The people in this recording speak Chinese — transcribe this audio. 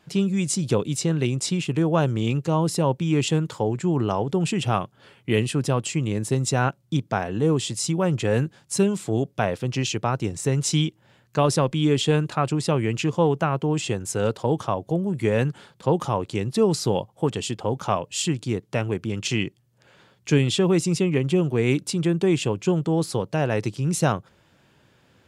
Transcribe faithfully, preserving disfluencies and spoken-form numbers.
天预计有一千零七十六万名高校毕业生投入劳动市场，人数较去年增加一百六十七万人，增幅 百分之十八点三七。高校毕业生踏出校园之后，大多选择投考公务员、投考研究所，或者是投考事业单位编制。准社会新鲜人认为，竞争对手众多所带来的影响，